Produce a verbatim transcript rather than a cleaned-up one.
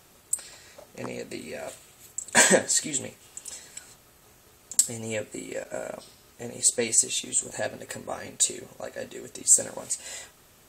any of the uh, excuse me any of the uh, any space issues with having to combine two like I do with these center ones.